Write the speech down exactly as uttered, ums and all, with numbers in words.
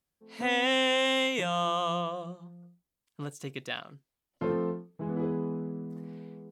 Hey y'all. Let's take it down.